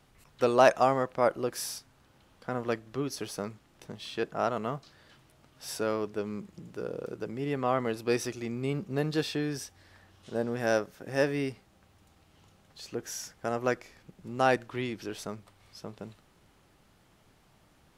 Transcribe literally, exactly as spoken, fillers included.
The light armor part looks kind of like boots or some shit. I don't know. So the the the medium armor is basically nin ninja shoes. Then we have heavy, which looks kind of like Night Greaves or some something.